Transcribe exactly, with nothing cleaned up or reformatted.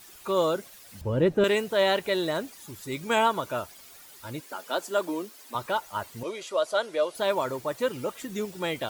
कर बरे तरेन तयार केल्ल्यान सुसेग मेळ्ळा म्हाका आनी ताकाच लागून म्हाका आत्मविश्वासान वेवसाय वाडोवपाचेर लक्ष दिवंक मेळटा.